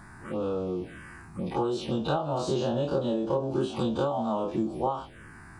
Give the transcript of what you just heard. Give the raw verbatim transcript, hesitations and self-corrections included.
Euh, pour les sprinters, mais on sait jamais, comme il n'y avait pas beaucoup de sprinters, on aurait pu croire